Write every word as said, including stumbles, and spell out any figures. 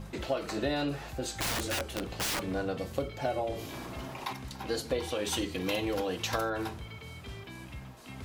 It plugs it in. This goes out to the plug and then to the foot pedal. This basically so you can manually turn